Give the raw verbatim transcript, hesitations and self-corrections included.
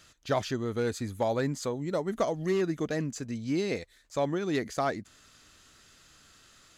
Joshua versus Volin. So, you know, we've got a really good end to the year. So I'm really excited.